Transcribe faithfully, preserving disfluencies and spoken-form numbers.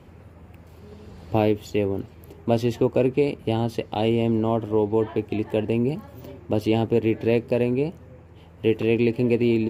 Five seven. बस इसको करके यहाँ से आई एम नॉट रोबोट पे क्लिक कर देंगे। बस यहाँ पे रिट्रैक करेंगे, रिट्रैक लिखेंगे तो ये